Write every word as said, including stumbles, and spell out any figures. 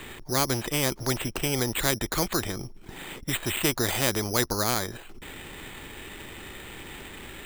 Robin's aunt, when she came and tried to comfort him, used to shake her head and wipe her eyes.